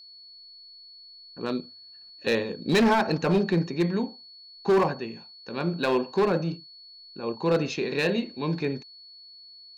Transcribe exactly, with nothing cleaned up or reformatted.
تمام. آه، منها انت ممكن تجيب له كوره هديه. تمام. لو الكوره دي لو الكوره دي شيء غالي، ممكن